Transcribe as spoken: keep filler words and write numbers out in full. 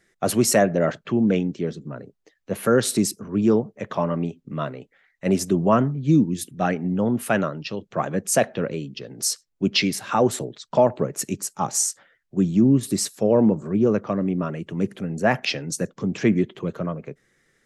As we said, there are two main tiers of money. The first is real economy money, and is the one used by non-financial private sector agents, which is households, corporates, it's us. We use this form of real economy money to make transactions that contribute to economic activity.